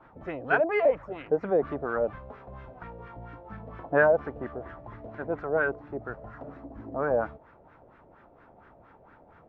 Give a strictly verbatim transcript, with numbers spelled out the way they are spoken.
eighteen. Let it be eighteen. This would be a keeper red. Yeah, that's a keeper. If it's a red, it's a keeper. Oh yeah.